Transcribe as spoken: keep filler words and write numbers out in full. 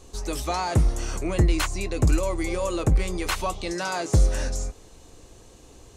Divide when they see the glory all up in your fucking eyes.